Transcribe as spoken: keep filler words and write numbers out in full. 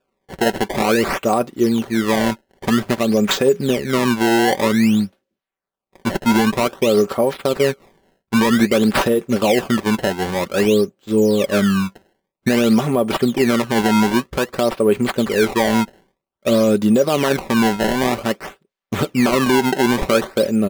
der brutale Start irgendwie war. Ich kann mich noch an so ein Zelten erinnern, wo ähm, ich die den Tag vorher gekauft hatte und wir haben die bei dem Zelten rauchend runtergehört. Also so, ähm, ja, dann machen wir bestimmt immer noch mal so einen Musik-Podcast, aber ich muss ganz ehrlich sagen, äh, die Nevermind von Nirvana hat mein Leben ohne Scheiß verändert.